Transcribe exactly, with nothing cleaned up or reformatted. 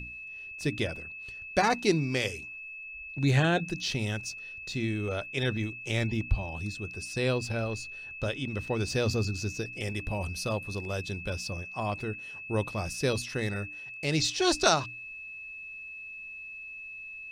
together. Back in May, we had the chance to uh, interview Andy Paul. He's with the Sales House, but even before the Sales House existed, Andy Paul himself was a legend, best-selling author, world-class sales trainer, and he's just a